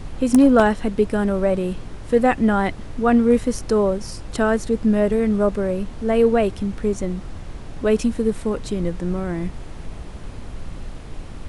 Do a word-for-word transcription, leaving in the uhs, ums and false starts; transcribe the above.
His new life had begun already, for that night one Rufus Dawes, charged with murder and robbery, lay awake in prison, waiting for the fortune of the morrow.